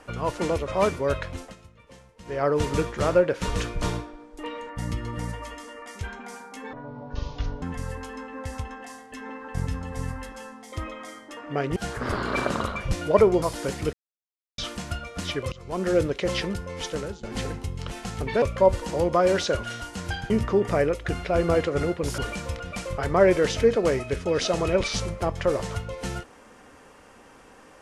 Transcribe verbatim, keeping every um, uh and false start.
an awful lot of hard work. The arrows looked rather different. My new what a outfit looked. She was a wonder in the kitchen, still is actually, and built prop all by herself. New co-pilot could climb out of an open pool. I married her straight away before someone else snapped her up.